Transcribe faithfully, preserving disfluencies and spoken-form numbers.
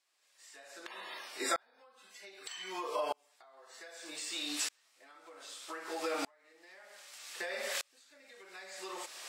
sesame is I'm going to take a few of our sesame seeds and I'm going to sprinkle them right in there. Okay? Just going to give a nice little